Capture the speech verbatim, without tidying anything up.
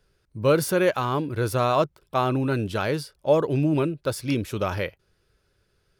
برسرعام رضاعت قانوناً جائز اور عموماً تسلیم شدہ ہے۔